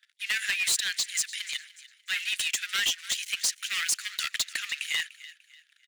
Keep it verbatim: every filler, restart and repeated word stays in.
You know how you stand in his opinion. I leave you to imagine what he thinks of Clara's conduct in coming here.